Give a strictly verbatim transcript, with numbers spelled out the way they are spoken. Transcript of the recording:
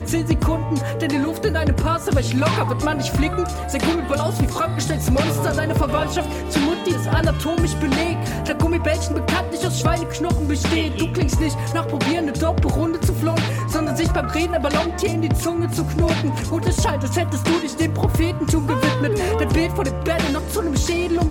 zehn Sekunden, denn die Luft in deinem Pass, aber ich locker, wird man dich flicken? Sein Gummiball aus wie fremdgestelltes Monster, deine Verwandtschaft zu Mutti ist anatomisch belegt. Da Gummibällchen bekanntlich aus Schweineknochen besteht. Du klingst nicht nach probieren, eine Doppelrunde zu flohen, sondern sich beim Reden ein Ballontier in die Zunge zu knoten. Und es scheint, als hättest du dich dem Prophetentum gewidmet. Dein Bild vor dem Bett noch zu einem Schädel